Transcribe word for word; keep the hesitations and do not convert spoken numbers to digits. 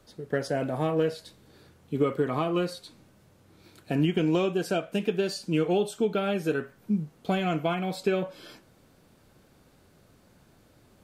So we press add to hot list. You go up here to hot list. And you can load this up. Think of this, you know, old school guys that are playing on vinyl still.